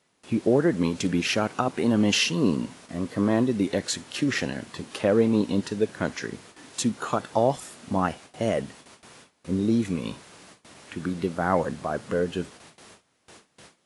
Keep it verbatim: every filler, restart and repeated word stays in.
He ordered me to be shut up in a machine, and commanded the executioner to carry me into the country, to cut off my head, and leave me to be devoured by birds of